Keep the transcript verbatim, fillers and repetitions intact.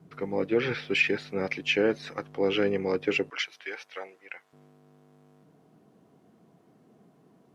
Положение молодежи существенно отличается от положения молодежи в большинстве стран мира.